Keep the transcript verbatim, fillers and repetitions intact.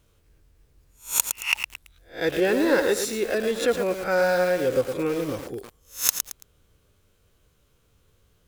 Aduane a asi ani gye ho paa yɛ dɔkono ne mako.